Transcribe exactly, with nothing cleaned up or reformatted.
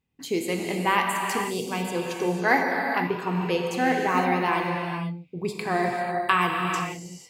choosing, and that's to make myself stronger and become better rather than weaker and